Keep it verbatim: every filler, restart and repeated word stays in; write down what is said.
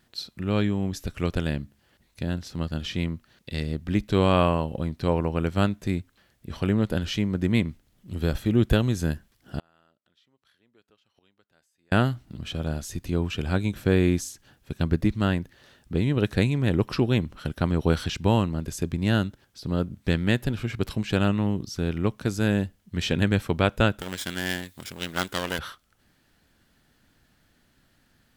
לא היו מסתכלות עליהם, כן? זאת אומרת, אנשים אה, בלי תואר או עם תואר לא רלוונטי, יכולים להיות אנשים מדהימים, ואפילו יותר מזה. האנשים הבכירים ביותר שאנחנו רואים בתעשייה, למשל ה-סי טי או של Hugging Face, וגם ב-DeepMind, באים עם רקעים לא קשורים, חלקם רואי חשבון, מהנדסי בניין, זאת אומרת, באמת אני חושב שבתחום שלנו זה לא כזה משנה מאיפה באת, יותר משנה, כמו שאומרים, לאן אתה הולך.